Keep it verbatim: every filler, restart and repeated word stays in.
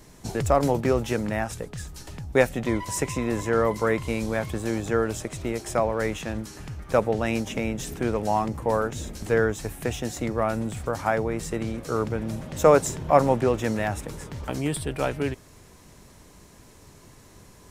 It's automobile gymnastics. We have to do sixty to zero braking, we have to do zero to sixty acceleration, double lane change through the long course. There's efficiency runs for highway, city, urban. So it's automobile gymnastics. I'm used to drive really